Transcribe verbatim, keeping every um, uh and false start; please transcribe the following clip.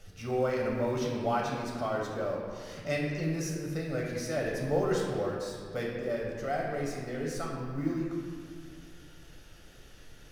joy and emotion watching these cars go. And, and this is the thing, like you said, it's motorsports, but uh, the drag racing, there is something really